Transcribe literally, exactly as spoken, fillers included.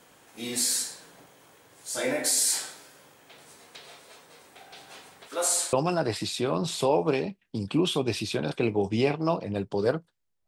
is sin x plus. Toman la decisión sobre incluso decisiones que el gobierno en el poder